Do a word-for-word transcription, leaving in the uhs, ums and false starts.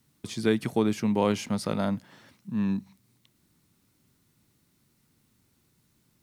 چیزایی که خودشون باهاش مثلا